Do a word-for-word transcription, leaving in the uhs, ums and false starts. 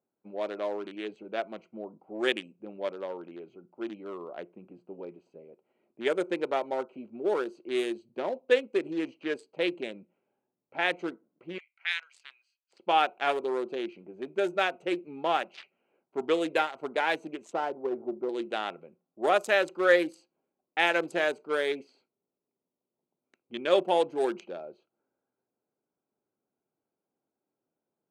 than what it already is, or that much more gritty than what it already is, or grittier, I think is the way to say it. The other thing about Markieff Morris is don't think that he has just taken Patrick P. Patterson's spot out of the rotation, because it does not take much for Billy Don- for guys to get sideways with Billy Donovan. Russ has grace. Adams has grace. You know Paul George does.